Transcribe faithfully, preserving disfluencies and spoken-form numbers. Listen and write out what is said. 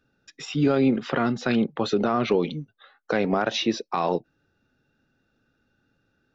siajn francajn posedaĵojn kaj marŝis al